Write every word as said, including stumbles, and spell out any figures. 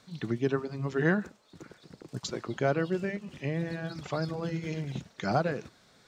Did we get everything over here? Looks like we got everything, and finally got it.